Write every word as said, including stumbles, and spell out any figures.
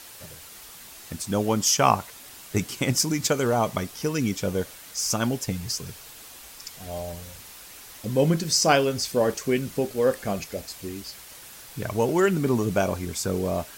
And to no one's shock, they cancel each other out by killing each other simultaneously. Oh. A moment of silence for our twin folkloric constructs, please. Yeah, well, we're in the middle of the battle here, so uh,